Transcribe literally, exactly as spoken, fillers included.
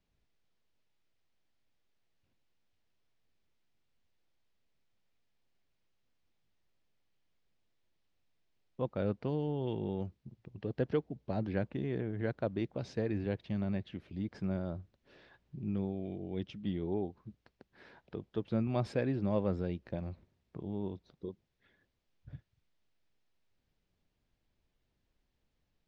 Pô, cara, eu tô, eu tô até preocupado, já que eu já acabei com as séries já que tinha na Netflix, na, no H B O. Tô, tô precisando de umas séries novas aí, cara. Tô, tô-